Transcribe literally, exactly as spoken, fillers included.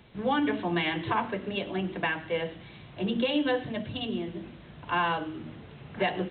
wonderful man, talked with me at length about this, and he gave us an opinion um, that was